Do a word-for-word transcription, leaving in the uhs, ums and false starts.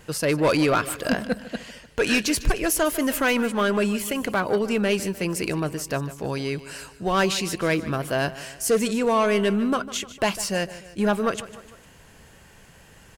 You'll say, what are you after? But you just put yourself in the frame of mind where you think about all the amazing things that your mother's done for you, why she's a great mother, so that you are in a much better, you have a much